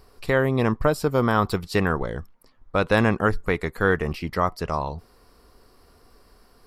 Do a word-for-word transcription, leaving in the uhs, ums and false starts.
carrying an impressive amount of dinnerware, but then an earthquake occurred and she dropped it all.